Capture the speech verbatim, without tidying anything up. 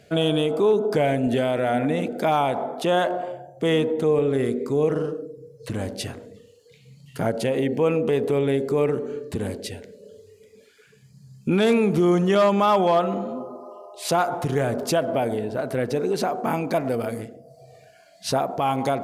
niku ganjarane kacek pitulikur derajat. Kacekipun pitulikur derajat. Ning donya mawon sak derajat Pak nggih. Sak derajat iku sak pangkat lho Pak nggih. Sak pangkat